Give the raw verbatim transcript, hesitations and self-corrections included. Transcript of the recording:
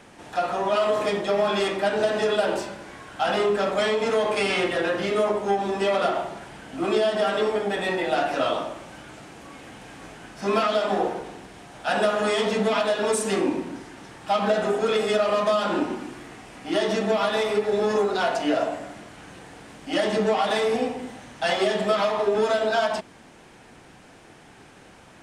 kakurwano ke jomoli kandandirlanti ani ka koyndiro ke dana dinor ko mum newla dunya janim min beden lakirala ثم اعلموا أنه يجب على المسلم قبل دخوله رمضان يجب عليه أمور آتية يجب عليه أن يجمع أمورا آتية